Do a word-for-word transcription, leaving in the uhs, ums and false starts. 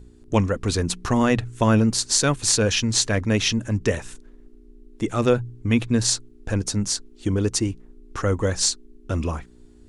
One represents pride, violence, self-assertion, stagnation, and death. The other, meekness, penitence, humility, progress, and life.